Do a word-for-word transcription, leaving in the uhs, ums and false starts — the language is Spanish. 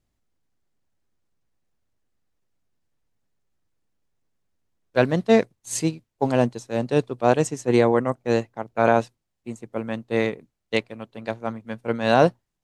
Realmente sí, con el antecedente de tu padre sí sería bueno que descartaras principalmente de que no tengas la misma enfermedad